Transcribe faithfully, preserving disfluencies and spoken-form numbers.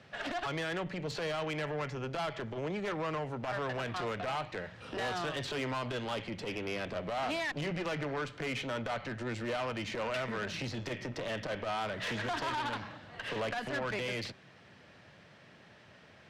I mean, I know people say, oh, we never went to the doctor, but when you get run over by her and went to a doctor, no. well, and so your mom didn't like you taking the antibiotics. Yeah. You'd be like the worst patient on Doctor Drew's reality show ever. She's addicted to antibiotics. She's been taking them for like That's four days.